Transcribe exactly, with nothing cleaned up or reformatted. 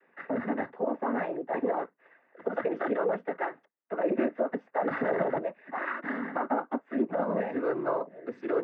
通さないみたいな、そして後ろの人かとかいうやつをしたりするのがね、熱いのを自分の後ろに